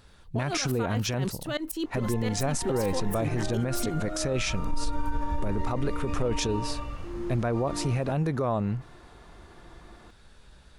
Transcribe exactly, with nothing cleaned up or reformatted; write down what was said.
naturally ungentle, had been exasperated by his domestic vexations, by the public reproaches, and by what he had undergone